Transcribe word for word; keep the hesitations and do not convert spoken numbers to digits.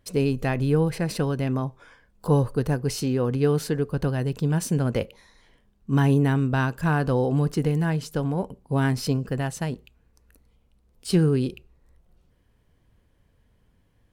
していた利用者証でも幸福タクシーを利用することができますので、マイナンバーカードをお持ちでない人もご安心ください。注意。